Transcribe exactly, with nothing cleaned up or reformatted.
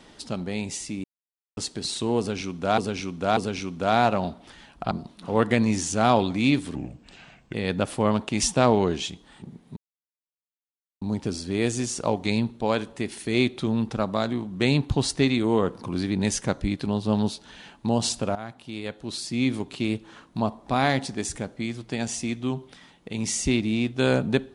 também se as pessoas ajudaram, ajudaram, ajudaram a organizar o livro é, da forma que está hoje. Muitas vezes alguém pode ter feito um trabalho bem posterior. Inclusive, nesse capítulo, nós vamos mostrar que é possível que uma parte desse capítulo tenha sido inserida depois.